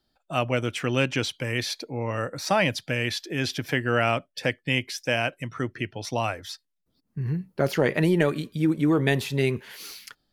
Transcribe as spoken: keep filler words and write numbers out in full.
uh, whether it's religious-based or science-based, is to figure out techniques that improve people's lives. Mm-hmm. That's right. And, you know, you you were mentioning